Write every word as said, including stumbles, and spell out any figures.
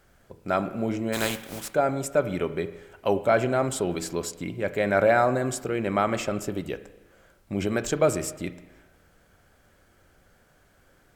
Nám umožňuje najít úzká místa výroby a ukáže nám souvislosti, jaké na reálném stroji nemáme šanci vidět. Můžeme třeba zjistit,